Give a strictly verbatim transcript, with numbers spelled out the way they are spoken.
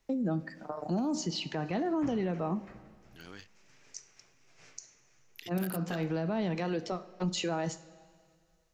Donc, euh, non, c'est super galère hein, d'aller là-bas. Ah ouais. Et même quand tu arrives là-bas, ils regardent le temps que tu vas rester.